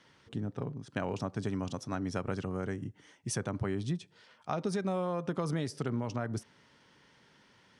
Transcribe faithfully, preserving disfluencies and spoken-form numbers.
no to śmiało już na tydzień można co najmniej zabrać rowery i, i sobie tam pojeździć. Ale to jest jedno tylko z miejsc, w którym można jakby